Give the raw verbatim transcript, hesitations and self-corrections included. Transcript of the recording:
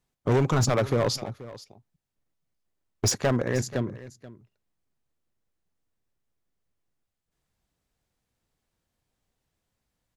ودي ممكن اساعدك فيها اصلا. بس كمل عايز كمل.